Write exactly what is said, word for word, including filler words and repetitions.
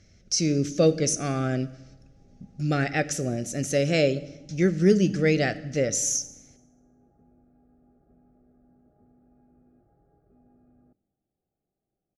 to focus on my excellence and say, hey, you're really great at this.